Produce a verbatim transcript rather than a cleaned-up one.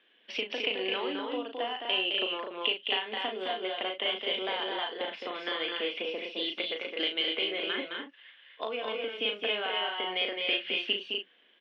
Siento que no importa eh, como qué tan saludable trate de ser la, la persona, de que se ejercite, se suplemente y demás, obviamente siempre va a tener déficit